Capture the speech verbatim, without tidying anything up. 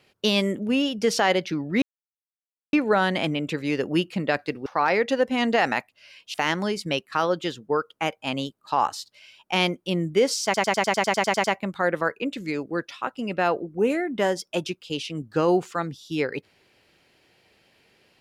in we decided to re- rerun an interview that we conducted prior to the pandemic. Families make colleges work at any cost. And in this second part of our interview, we're talking about where does education go from here?